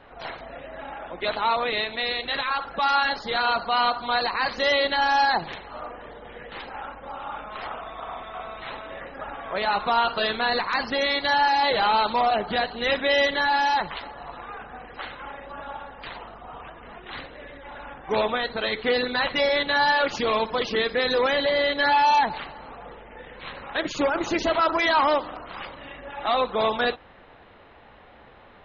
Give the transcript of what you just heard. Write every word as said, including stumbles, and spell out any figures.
وقطعوا يمين العباس يا فاطمة الحسينة ويا فاطمة الحزينة يا مهجة نبينا قوم اترك المدينة وشوف شبل ولينا امشوا امشوا شباب وياهم او قوم